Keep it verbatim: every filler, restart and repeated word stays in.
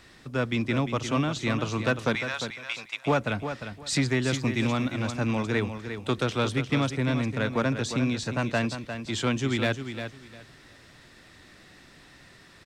De vint-i-nou persones hi han resultat ferides vint-i-quatre. Sis d'elles continuen en estat molt greu. Totes les víctimes tenen entre quaranta-cinc i setanta anys i són jubilats